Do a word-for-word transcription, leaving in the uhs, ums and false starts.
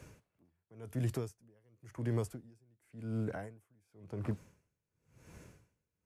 Weil natürlich, du hast während dem Studium hast du irrsinnig viel Einflüsse und dann gibt